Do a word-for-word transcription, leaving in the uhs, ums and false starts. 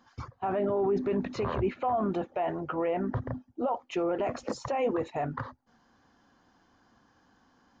Having always been particularly fond of Ben Grimm, Lockjaw elects to stay with him.